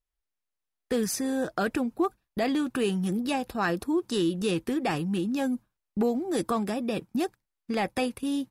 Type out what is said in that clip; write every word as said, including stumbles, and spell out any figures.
Từ xưa ở Trung Quốc đã lưu truyền những giai thoại thú vị về tứ đại mỹ nhân, bốn người con gái đẹp nhất là Tây Thi,